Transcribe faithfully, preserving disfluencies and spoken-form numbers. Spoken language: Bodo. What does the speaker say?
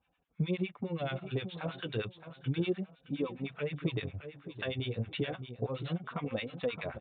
मिरिक मुङा लेप्चा सोदोब मिर इयगनिफ्राय फैदों जायनि ओंथिया अरजों खामनाय जायगा।